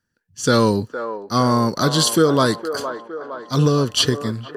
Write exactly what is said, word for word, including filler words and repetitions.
So um, I just feel like I love chicken.